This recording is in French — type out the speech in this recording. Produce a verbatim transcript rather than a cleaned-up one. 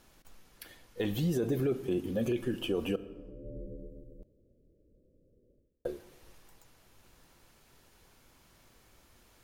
Elle vise à développer une agriculture durable.